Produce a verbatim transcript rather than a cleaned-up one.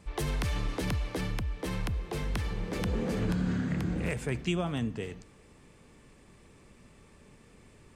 Efectivamente.